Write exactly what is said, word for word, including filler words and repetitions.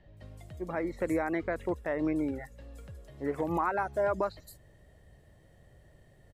कि भाई सरियाने का तो टाइम ही नहीं है। देखो माल आता है बस